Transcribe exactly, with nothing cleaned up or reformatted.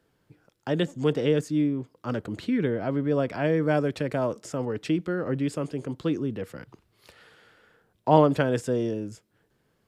I just went to A S U on a computer, I would be like, I'd rather check out somewhere cheaper or do something completely different. All I'm trying to say is